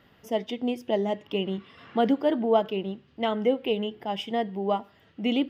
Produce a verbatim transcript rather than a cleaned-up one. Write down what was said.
सरचिटणीस प्रल्हाद केणी, मधुकर बुवा केणी, नामदेव केणी, काशीनाथ बुवा, दिलीप